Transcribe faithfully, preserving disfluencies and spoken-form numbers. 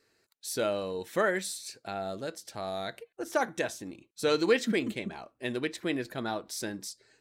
So first, uh, let's talk, let's talk Destiny. So the Witch Queen came out, and the Witch Queen has come out since